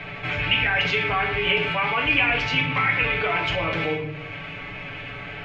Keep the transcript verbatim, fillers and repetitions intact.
nioghalvfems til Frankrig, helt frem, og nioghalvfems til Bakken gør en, tror jeg, på målen.